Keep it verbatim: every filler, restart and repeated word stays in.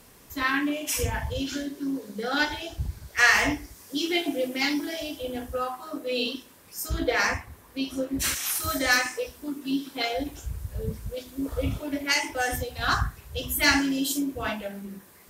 understand it, they are able to learn it and even remember it in a proper way, so that we could, so that it could be helped, it, it could help us in our examination point of view.